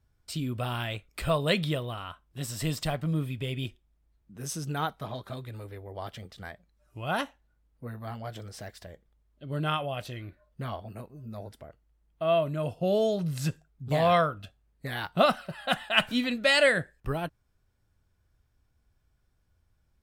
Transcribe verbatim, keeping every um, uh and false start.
To you by Caligula. This is his type of movie, baby. This is not the Hulk Hogan movie we're watching tonight. What? We're not watching the sex tape. We're not watching. No, no, no holds barred. Oh, no holds barred. Yeah. yeah. Even better. Brought